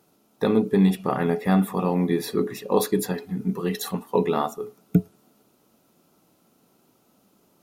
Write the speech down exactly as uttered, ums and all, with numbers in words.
Damit bin ich bei einer Kernforderung dieses wirklich ausgezeichneten Berichts von Frau Glase.